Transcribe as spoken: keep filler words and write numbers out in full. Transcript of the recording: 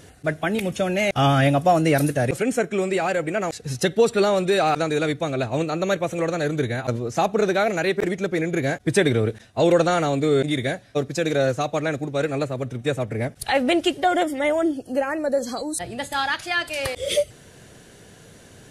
But பண்ணி முடிச்ச உடனே எங்க அப்பா வந்து இறந்துட்டாரு. ஃப்ரெண்ட் சர்க்கிள் வந்து யாரு அப்படின்னா செக் போஸ்ட் எல்லாம் வந்து இதெல்லாம் விற்பாங்கல்ல, அவங்க அந்த மாதிரி பசங்களோட தான் இருந்திருக்கேன். சாப்பிடுறதுக்காக நிறைய பேர் வீட்டுல போய் நின்றுருக்கேன். பிச்சை எடுக்கிறவர் அவரோட தான் நான் வந்து இருக்கேன். அவர் பிச்சை எடுக்கிற சாப்பாடுலாம் எனக்கு கொடுப்பாரு. நல்லா சாப்பாடு திருப்தியா சாப்பிட்டுருக்கேன். I've been kicked out of my own grandmother's house. இந்த ஸ்டார் அக்ஷயாக்கு